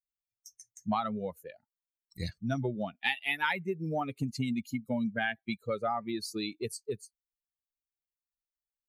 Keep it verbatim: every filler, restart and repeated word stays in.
Modern Warfare. Yeah. Number one. And, and I didn't want to continue to keep going back because obviously it's it's